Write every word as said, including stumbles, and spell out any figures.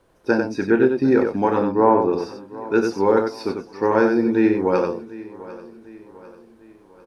Extensibility of modern browsers. This works surprisingly well.